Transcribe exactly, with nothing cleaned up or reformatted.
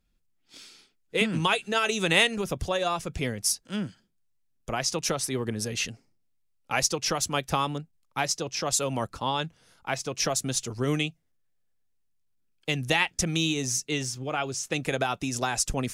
It mm. might not even end with a playoff appearance. Mm. But I still trust the organization. I still trust Mike Tomlin. I still trust Omar Khan. I still trust Mister Rooney. And that, to me, is is what I was thinking about these last twenty-four